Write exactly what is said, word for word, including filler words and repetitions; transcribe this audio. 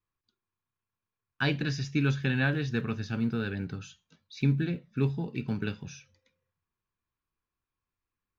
Hay tres estilos generales de procesamiento de eventos: simple, flujo y complejos.